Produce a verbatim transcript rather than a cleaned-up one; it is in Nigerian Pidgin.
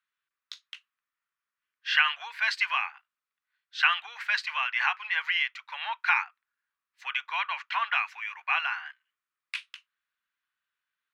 Shango Festival. Shango Festival dey happen every year to comot cap for the god of thunder for Yoruba land.